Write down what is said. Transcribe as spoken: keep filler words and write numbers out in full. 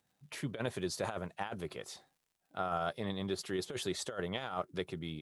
true benefit is to have an advocate uh, in an industry, especially starting out, that could be